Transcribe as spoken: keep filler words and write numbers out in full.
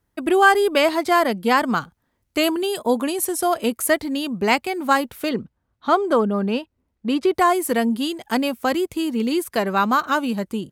ફેબ્રુઆરી બે હજાર અગિયારમાં, તેમની ઓગણીસસો એકસઠની black and white film hmm દોનોને digitise, રંગીન અને ફરીથી રિલીઝ કરવામાં આવી હતી.